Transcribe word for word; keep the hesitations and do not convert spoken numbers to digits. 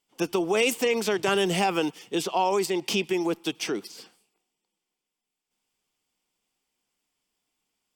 that the way things are done in heaven is always in keeping with the truth.